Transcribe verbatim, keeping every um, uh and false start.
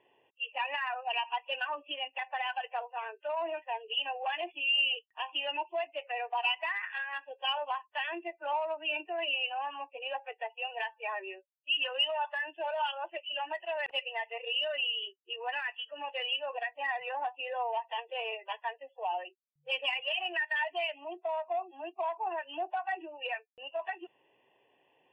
Quizás la, la parte más occidental para acá, para Cabo San Antonio, Sandino, Guanes, sí ha sido más fuerte, pero para acá han azotado bastante todos los vientos y no hemos tenido afectación, gracias a Dios. Sí, yo vivo a tan solo a doce kilómetros de Pinaterrío y, y bueno, aquí como te digo, gracias a Dios ha sido bastante, bastante suave. Desde ayer en la tarde muy poco, muy poco, muy poca lluvia, muy poca lluvia.